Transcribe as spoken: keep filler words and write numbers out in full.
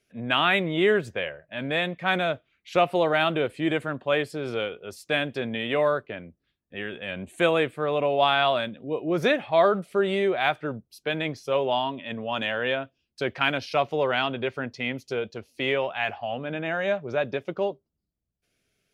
nine years there, and then kind of shuffle around to a few different places, a, a stint in New York and in Philly for a little while. And w was it hard for you after spending so long in one area to kind of shuffle around to different teams to, to feel at home in an area? Was that difficult?